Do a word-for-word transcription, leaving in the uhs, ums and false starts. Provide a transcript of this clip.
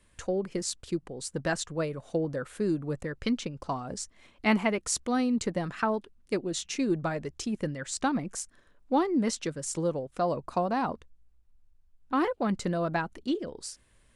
told his pupils the best way to hold their food with their pinching claws, and had explained to them how it was chewed by the teeth in their stomachs, one mischievous little fellow called out, "I want to know about the eels."